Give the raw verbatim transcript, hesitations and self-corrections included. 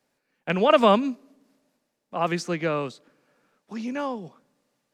And one of them obviously goes, well, you know,